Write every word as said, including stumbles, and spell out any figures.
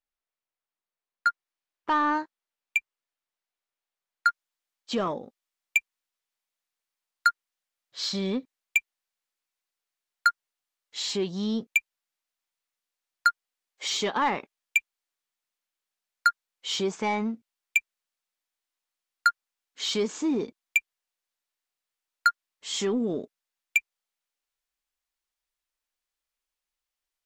八、九、十、十一、十二、十三、十四、十五。